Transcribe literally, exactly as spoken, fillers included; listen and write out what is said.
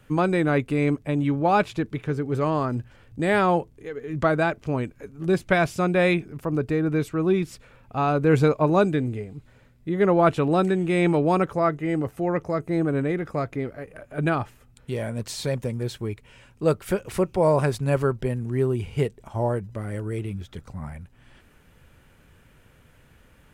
Monday night game and you watched it because it was on. Now, by that point, this past Sunday, from the date of this release, uh, there's a, a London game. You're going to watch a London game, a one o'clock game, a four o'clock game, and an eight o'clock game. Enough. Yeah, and it's the same thing this week. Look, f- football has never been really hit hard by a ratings decline.